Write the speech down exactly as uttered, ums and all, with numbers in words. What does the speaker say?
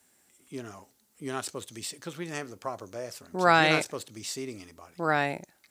you know, you're not supposed to be, because we didn't have the proper bathroom. So right. You're not supposed to be seating anybody. Right.